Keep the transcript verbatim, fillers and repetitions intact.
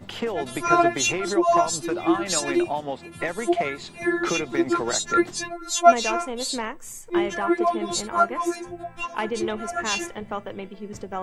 killed because of behavioral problems that I know in almost every case could have been corrected. My dog's name is Max. I adopted him in August. I didn't know his past and felt that maybe he was developing